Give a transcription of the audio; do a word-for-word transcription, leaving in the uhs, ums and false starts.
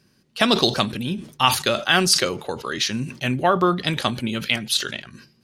Chemical Company, Afca Ansco Corporation, and Warburg and Company of Amsterdam.